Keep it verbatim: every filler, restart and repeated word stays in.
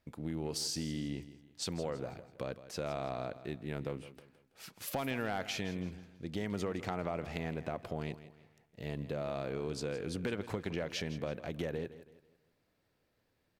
we will see some more of that. But, uh, it, you know, those f- fun interaction. The game was already kind of out of hand at that point, and uh, it was a it was a bit of a quick ejection, but I get it.